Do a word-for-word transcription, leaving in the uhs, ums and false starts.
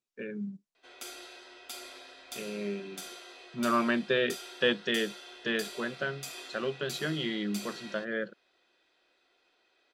Eh, eh, normalmente te, te, te descuentan salud, pensión y un porcentaje de